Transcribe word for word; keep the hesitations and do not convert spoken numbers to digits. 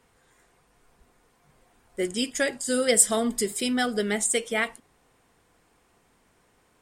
The Detroit Zoo is home to female domestic yak